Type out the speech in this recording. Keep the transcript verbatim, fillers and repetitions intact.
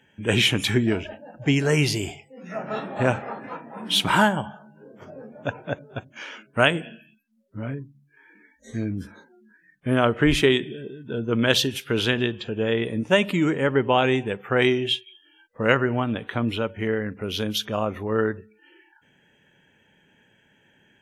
recommendation to you is be lazy. Yeah. Smile. Right? Right? And, and I appreciate the, the message presented today. And thank you, everybody that prays, for everyone that comes up here and presents God's Word.